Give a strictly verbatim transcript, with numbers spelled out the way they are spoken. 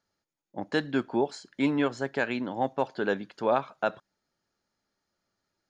En tête de course, Ilnur Zakarin remporte la victoire après